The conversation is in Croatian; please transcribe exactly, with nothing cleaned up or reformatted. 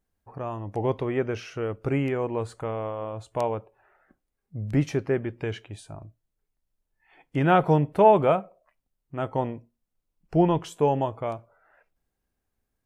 hranu, pogotovo jedeš prije odlaska spavat, bit će tebi teški san. I nakon toga, nakon punog stomaka,